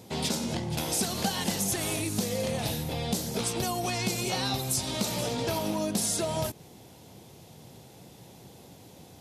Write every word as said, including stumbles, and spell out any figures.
Somebody save me. There's no way out. I know what's on.